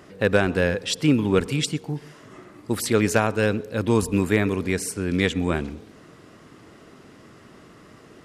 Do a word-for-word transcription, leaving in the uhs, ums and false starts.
a banda Estímulo Artístico, oficializada a doze de novembro desse mesmo ano.